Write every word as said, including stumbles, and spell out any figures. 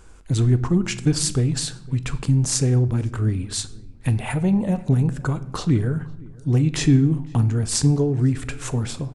As we approached this space, we took in sail by degrees, and having at length got clear, lay to under a single reefed foresail.